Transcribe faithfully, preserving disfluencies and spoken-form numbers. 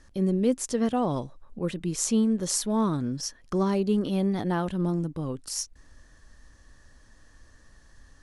In the midst of it all were to be seen the swans gliding in and out among the boats.